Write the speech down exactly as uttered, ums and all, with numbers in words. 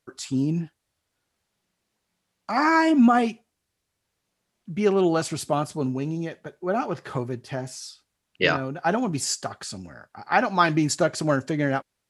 fourteen, I might be a little less responsible in winging it, but not with COVID tests. Yeah. You know, I don't want to be stuck somewhere. I don't mind being stuck somewhere and figuring out